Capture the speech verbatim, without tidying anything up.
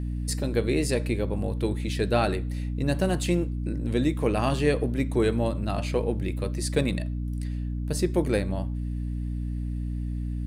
Iskanga vezja, ki ga bomo v to hiše dali, in na ta način veliko lažje oblikujemo našo obliko tiskanine. Pa si poglejmo.